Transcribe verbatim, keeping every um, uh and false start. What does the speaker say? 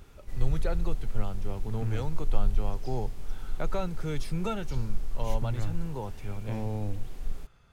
너무 짠 것도 별로 안 좋아하고 너무 음. 매운 것도 안 좋아하고 약간 그 중간을 좀 어, 많이 찾는 것 같아요. 네. 어.